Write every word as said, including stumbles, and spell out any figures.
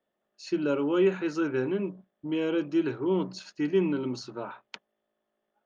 Si lerwayeḥ iẓidanen mi ara d-ilhu d teftilin n lmesbeḥ.